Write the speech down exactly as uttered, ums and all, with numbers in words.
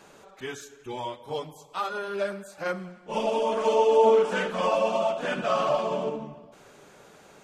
Gehst durch uns allens Hemm, o rote Gott im Daum.